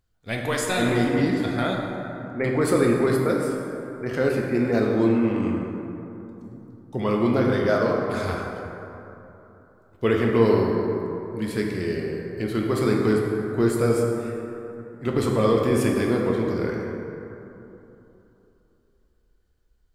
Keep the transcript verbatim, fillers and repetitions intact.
La encuesta. En mi I S, ajá. La encuesta de encuestas, deja ver si tiene algún, como algún agregado. Ajá. Por ejemplo, dice que en su encuesta de encuestas, López Obrador tiene sesenta y nueve por ciento de